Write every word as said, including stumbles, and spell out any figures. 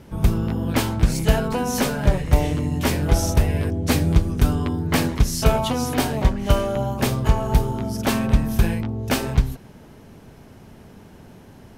Step inside, can't stand too long. So just like